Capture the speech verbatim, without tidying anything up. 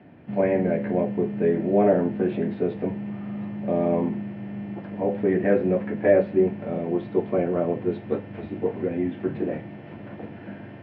plan that I come up with a one-arm fishing system. Um, hopefully it has enough capacity. Uh, we're still playing around with this, but this is what we're going to use for today.